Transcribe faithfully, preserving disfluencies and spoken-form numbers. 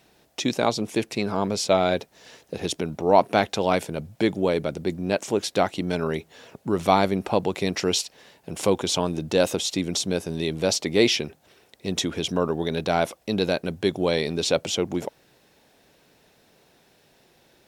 two thousand fifteen homicide that has been brought back to life in a big way by the big Netflix documentary, reviving public interest and focus on the death of Stephen Smith and the investigation into his murder. We're going to dive into that in a big way in this episode. We've